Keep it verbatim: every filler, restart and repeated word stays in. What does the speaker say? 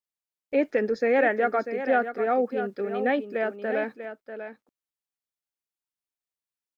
Etenduse järel jagati teatri auhindu nii näitlejatele